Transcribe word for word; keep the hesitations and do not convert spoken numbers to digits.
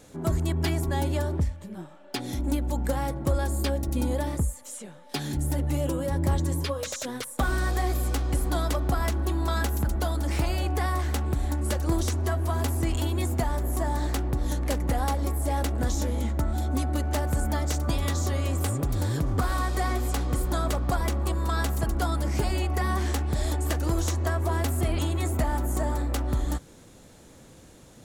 Бог не признает, но не пугает, было сотни раз. Все, заберу я каждый свой шанс. Падать и снова подниматься, тонны хейта заглушит овации и не сдаться. Когда летят ножи, не пытаться, значит не жить. Падать и снова подниматься, тонны хейта заглушит овации и не сдаться.